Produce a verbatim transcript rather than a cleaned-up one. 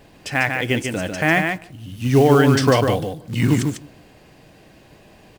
attack against an attack, you're in trouble. You've